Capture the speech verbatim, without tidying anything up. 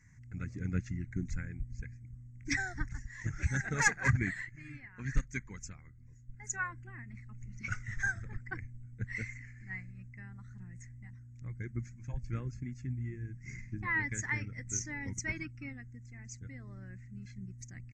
En dat je, en dat je hier kunt zijn, zegt hij nog. Of niet? Ja. Of is dat te kort samengevat? Het is wel al klaar, nee, grapjes. Oké. Nee, ik uh, lach eruit, ja. Oké, okay, bevalt je wel het Venetian? Die, uh, die, ja, het is eigenlijk het is, uh, de tweede keer dat ik dit jaar speel, ja. uh, Venetian Deep Stack.